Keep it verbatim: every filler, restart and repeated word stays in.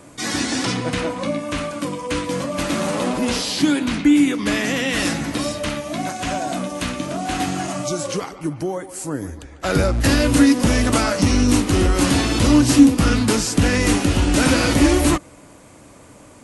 He shouldn't be a man. Just drop your boyfriend. I love everything about you, girl. Don't you understand? I love you.